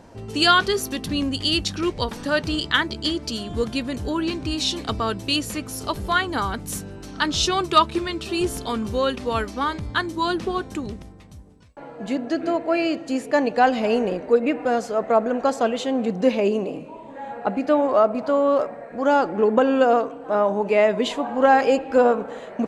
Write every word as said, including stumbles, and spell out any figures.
The artists between the age group of thirty and eighty were given orientation about basics of fine arts and shown documentaries on World War One and World War Two. युद्ध तो कोई चीज़ का निकाल है ही नहीं, कोई भी problem का सॉल्यूशन युद्ध है ही नहीं। अभी तो अभी तो पूरा ग्लोबल हो गया है, विश्व पूरा एक